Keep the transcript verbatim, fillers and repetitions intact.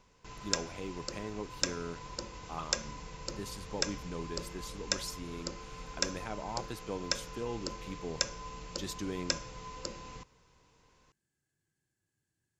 you know, hey, we're paying out here. Um, this is what we've noticed. This is what we're seeing. I mean, they have office buildings filled with people just doing